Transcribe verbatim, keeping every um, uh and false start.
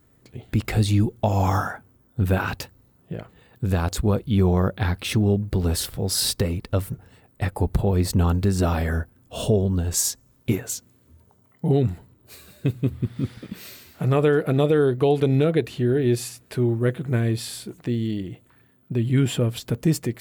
Because you are that. Yeah. That's what your actual blissful state of equipoise, non-desire, wholeness is. Boom. another another golden nugget here is to recognize the the use of statistics